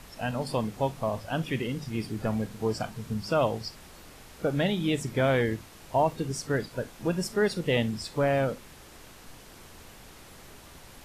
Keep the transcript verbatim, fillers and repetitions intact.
and also on the podcast, and through the interviews we've done with the voice actors themselves. But many years ago, after the Spirits, like, when the Spirits Within, Square